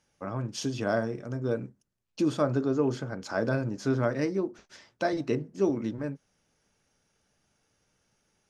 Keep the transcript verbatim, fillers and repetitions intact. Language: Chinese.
然后你吃起来那个，就算这个肉是很柴，但是你吃出来，哎，又带一点肉里面